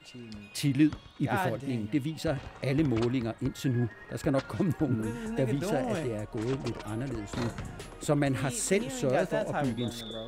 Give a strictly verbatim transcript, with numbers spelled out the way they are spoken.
tillid i befolkningen. Det viser alle målinger indtil nu. Der skal nok komme nogen, der viser, at det er gået lidt anderledes nu. Så man har selv sørget for at bygge en